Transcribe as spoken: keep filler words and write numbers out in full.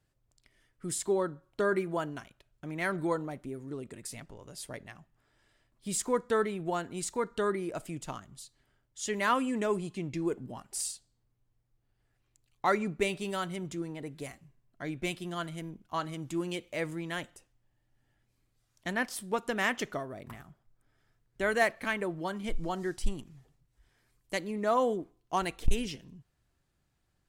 who scored thirty one night. I mean, Aaron Gordon might be a really good example of this right now. He scored thirty-one, he scored thirty a few times. So now you know he can do it once. Are you banking on him doing it again? Are you banking on him on him doing it every night? And that's what the Magic are right now. They're that kind of one-hit wonder team that you know on occasion